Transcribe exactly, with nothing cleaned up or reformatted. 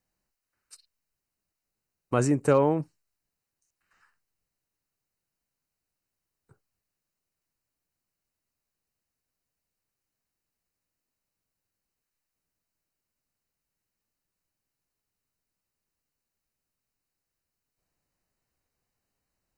Mas então,